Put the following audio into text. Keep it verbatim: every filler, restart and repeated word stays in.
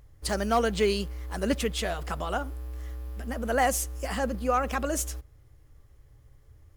terminology and the literature of Kabbalah. But nevertheless, Herbert, you are a Kabbalist?